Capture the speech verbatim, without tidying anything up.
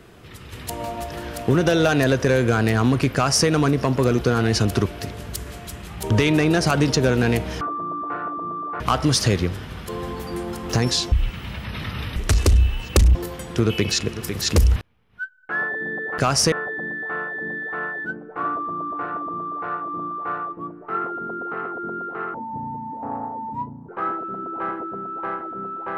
ఉన్నదల్లా నెల తిరగగానే అమ్మకి కాస్తైన మనీ పంపగలుగుతున్నాననే సంతృప్తి, దేన్నైనా సాధించగలననే ఆత్మస్థైర్యం. Thanks to the pink slip. Pink slip కాస్తే